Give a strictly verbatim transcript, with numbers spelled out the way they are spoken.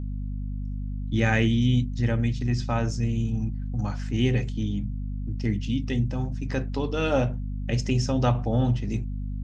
E aí, geralmente, eles fazem uma feira que interdita, então fica toda a extensão da ponte ali